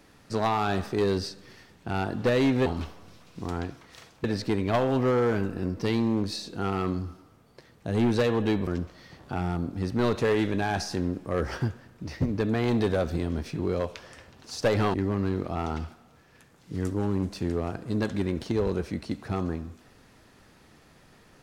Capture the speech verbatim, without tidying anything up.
life is uh, David, right, that is getting older and, and things um, that he was able to do. Um, his military even asked him, or demanded of him, if you will, stay home. You're going to uh, you're going to uh, end up getting killed if you keep coming.